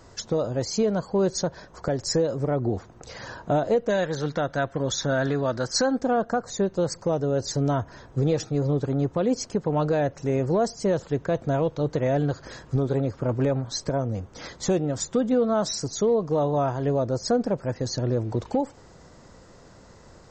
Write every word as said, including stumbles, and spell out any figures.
что Россия находится в кольце врагов. Это результаты опроса Левада-центра. Как все это складывается на внешней и внутренней политике? Помогает ли власти отвлекать народ от реальных внутренних проблем страны? Сегодня в студии у нас социолог, глава Левада-центра, профессор Лев Гудков.